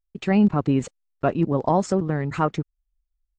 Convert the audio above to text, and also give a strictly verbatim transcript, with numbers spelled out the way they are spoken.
train puppies, but you will also learn how to